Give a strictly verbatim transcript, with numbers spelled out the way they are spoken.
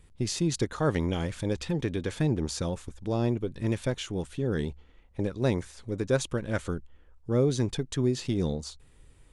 He seized a carving knife and attempted to defend himself with blind but ineffectual fury, and at length, with a desperate effort, rose and took to his heels.